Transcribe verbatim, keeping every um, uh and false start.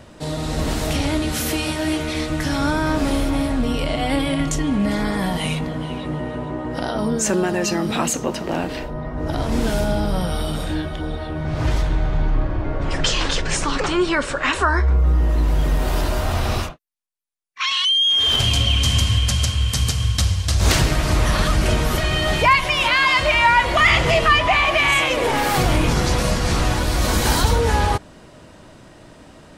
Can you feel it coming in the air tonight? Oh, some mothers are impossible to love. Oh, Lord. You can't keep us locked in here forever.